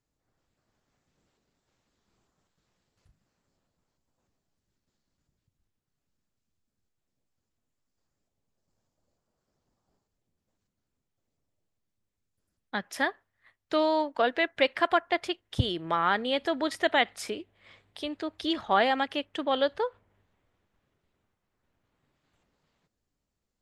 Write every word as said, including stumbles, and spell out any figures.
আচ্ছা, তো গল্পের প্রেক্ষাপটটা ঠিক কি? মা নিয়ে তো বুঝতে পারছি, কিন্তু কি হয় আমাকে একটু বলো তো।